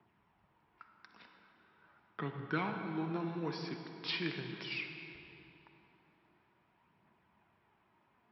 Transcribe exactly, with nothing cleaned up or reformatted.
когда луномосик челлендж